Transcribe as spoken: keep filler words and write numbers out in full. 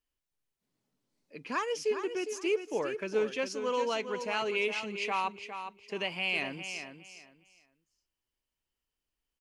It kind of seemed a bit steep for it because it was just a little like retaliation chop to the hands.